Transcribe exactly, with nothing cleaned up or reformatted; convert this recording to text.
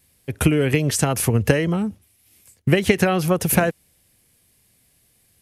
De kleur ring staat voor een thema. Weet jij trouwens wat de vijf